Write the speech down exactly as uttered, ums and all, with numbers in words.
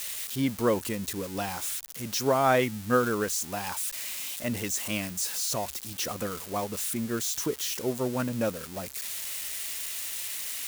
He broke into a laugh, a dry, murderous laugh, and his hands sought each other while the fingers twitched over one another like